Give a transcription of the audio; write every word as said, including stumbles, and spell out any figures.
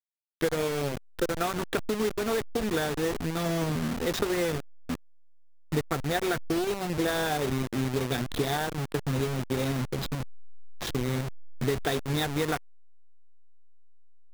pero pero no, nunca fui muy bueno de jungla, de, no, eso de, de farmear la jungla y, y de gankear, nunca se me dio muy bien, entonces, sí, de timear bien la